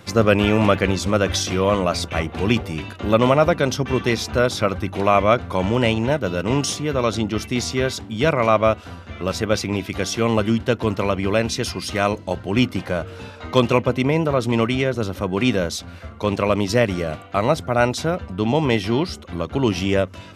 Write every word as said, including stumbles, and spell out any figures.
esdevenir un mecanisme d'acció en l'espai polític. L'anomenada cançó protesta s'articulava com una eina de denúncia de les injustícies i arrelava la seva significació en la lluita contra la violència social o política, contra el patiment de les minories desafavorides, contra la misèria, en l'esperança d'un món més just, l'ecologia